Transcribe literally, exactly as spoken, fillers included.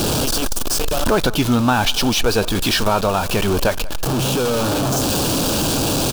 Rajta kívül más csúcsvezetők is vád alá kerültek.